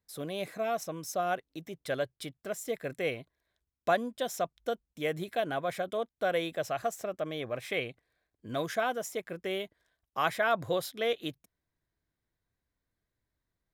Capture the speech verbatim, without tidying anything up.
सुनेह्रा संसार् इति चलच्चित्रस्य कृते पञ्चसप्तत्यधिकनवशतोत्तरैकसहस्रतमे वर्षे नौशादस्य कृते आशा भोस्ले इत्